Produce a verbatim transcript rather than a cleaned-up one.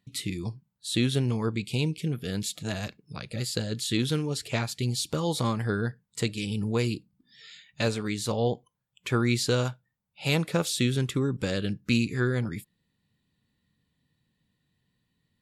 Two, Susan Knorr became convinced that, like I said, Susan was casting spells on her to gain weight. As a result, Teresa handcuffed Susan to her bed and beat her and refused